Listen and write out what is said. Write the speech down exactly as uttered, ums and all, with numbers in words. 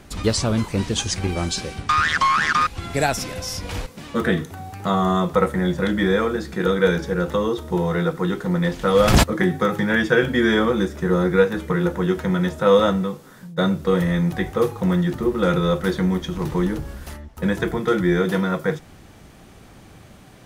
Ya saben, gente, suscríbanse. Gracias. Ok, uh, para finalizar el video les quiero agradecer a todos por el apoyo que me han estado dando. Ok, para finalizar el video les quiero dar gracias por el apoyo que me han estado dando, tanto en TikTok como en YouTube. La verdad aprecio mucho su apoyo. En este punto del video ya me da pereza.